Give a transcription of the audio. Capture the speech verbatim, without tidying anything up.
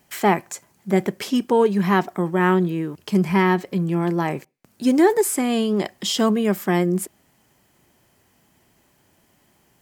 effect that the people you have around you can have in your life. You know the saying, show me your friends?